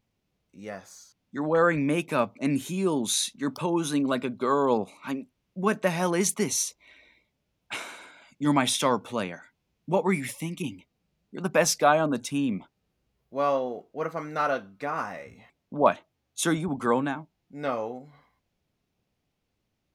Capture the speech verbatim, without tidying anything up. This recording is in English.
Yes. You're wearing makeup and heels. You're posing like a girl. I'm. What the hell is this? You're my star player. What were you thinking? You're the best guy on the team. Well, what if I'm not a guy? What? So are you a girl now? No.